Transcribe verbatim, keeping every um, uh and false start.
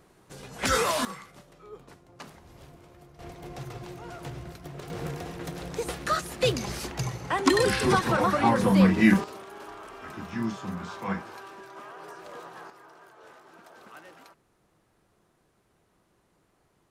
Disgusting! And you will suffer for your sins. Over here. I could use some respite.